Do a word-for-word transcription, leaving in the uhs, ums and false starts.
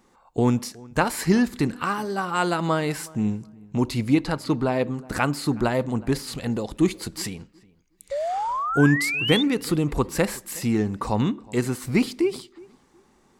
Und das hilft den aller, allermeisten, motivierter zu bleiben, dran zu bleiben und bis zum Ende auch durchzuziehen. Und wenn wir zu den Prozesszielen kommen, ist es wichtig,